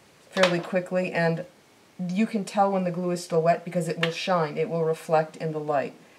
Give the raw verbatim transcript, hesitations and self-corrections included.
fairly quickly, and you can tell when the glue is still wet because it will shine, it will reflect in the light.